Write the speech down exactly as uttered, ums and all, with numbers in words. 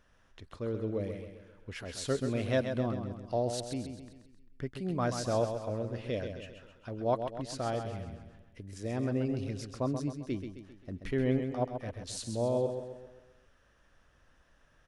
to clear the way, which I certainly had done with all speed. Picking myself out of the hedge, I walked beside him, examining his clumsy feet and peering up at his small